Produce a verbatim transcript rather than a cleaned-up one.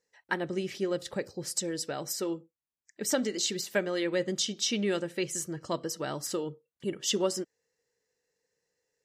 And I believe he lived quite close to her as well. So it was somebody that she was familiar with, and she she knew other faces in the club as well. So, you know, she wasn't